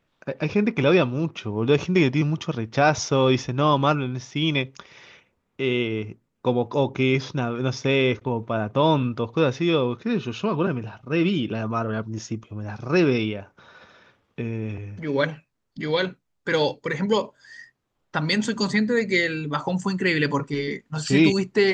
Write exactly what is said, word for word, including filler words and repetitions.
Hay, hay gente que la odia mucho, boludo. Hay gente que tiene mucho rechazo, dice, no, Marvel en el cine. eh, como o que es una, no sé, es como para tontos, cosas así, o qué sé yo, yo me acuerdo que me las reví la de Marvel al principio, me las reveía. Eh, Yo igual, yo igual. Pero, por ejemplo, también soy consciente de que el bajón fue increíble porque no sé si sí, tuviste